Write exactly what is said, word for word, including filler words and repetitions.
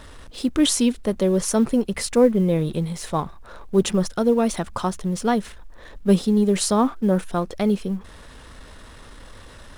He perceived that there was something extraordinary in his fall, which must otherwise have cost him his life, but he neither saw nor felt anything.